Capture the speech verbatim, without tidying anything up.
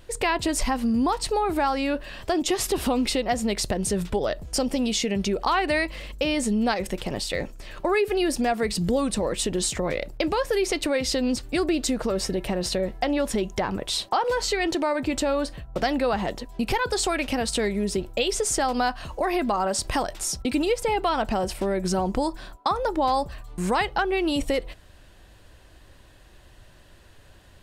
These gadgets have much more value than just to function as an expensive bullet. Something you shouldn't do either is knife the canister, or even use Maverick's blowtorch to destroy it. In both of these situations, you'll be too close to the canister and you'll take damage. Unless you're into barbecue toes, but then go ahead. You cannot destroy the canister using Ace's Selma or Hibana's pellets. You can use the Hibana pellets, for example, on the wall right underneath it,